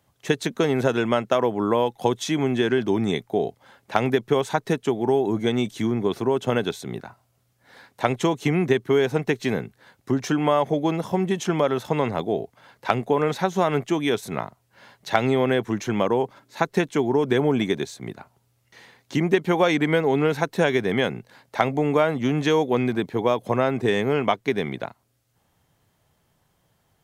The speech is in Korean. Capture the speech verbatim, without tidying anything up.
최측근 인사들만 따로 불러 거취 문제를 논의했고 당대표 사퇴 쪽으로 의견이 기운 것으로 전해졌습니다. 당초 김 대표의 선택지는 불출마 혹은 험지 출마를 선언하고 당권을 사수하는 쪽이었으나 장 의원의 불출마로 사퇴 쪽으로 내몰리게 됐습니다. 김 대표가 이르면 오늘 사퇴하게 되면 당분간 윤재옥 원내대표가 권한 대행을 맡게 됩니다.